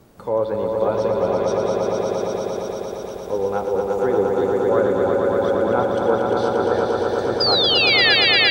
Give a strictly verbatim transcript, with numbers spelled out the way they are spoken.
cause any blessing or will not work freely. Do not torture the students too tightly.